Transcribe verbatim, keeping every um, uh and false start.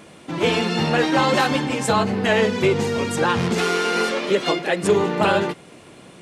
Himmelblau, damit die Sonne mit uns lacht. Hier kommt ein super